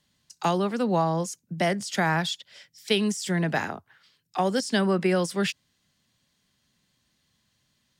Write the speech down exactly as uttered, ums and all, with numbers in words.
All over the walls, beds trashed, things strewn about. All the snowmobiles were